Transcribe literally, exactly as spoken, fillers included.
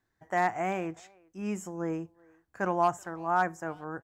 at that age easily could have lost their lives over